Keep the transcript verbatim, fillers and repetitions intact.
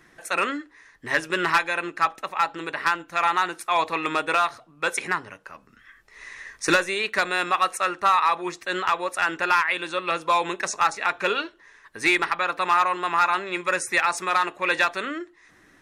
ጽርን ንህዝብን ሃገርን ካብ ጥፍአት ንምድሓን ተራና ንጻወተሉ መድረኽ በጽሕና ንረከብ ስለዚህ ከም መቐጸልታ ኣብ ውሽጥን ኣብ ወጻእን ተላዒሉ ዘሎ ህዝባዊ ምንቅስቃስ ይኣክል እዚ ማሕበር ተማሃሮን መምሃራን ዩኒቨርሲቲ ኣስመራን ኮሌጃትን